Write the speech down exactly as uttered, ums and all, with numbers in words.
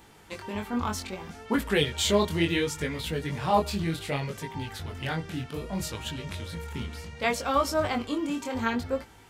Ich bin from Austria. We've created short videos demonstrating how to use drama techniques with young people on socially inclusive themes. There's also an in-detail handbook